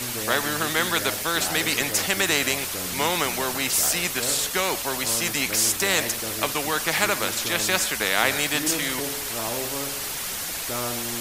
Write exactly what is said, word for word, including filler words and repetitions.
right? We remember the first maybe intimidating moment where we see the scope, where we see the extent of the work ahead of us. Just yesterday, I needed to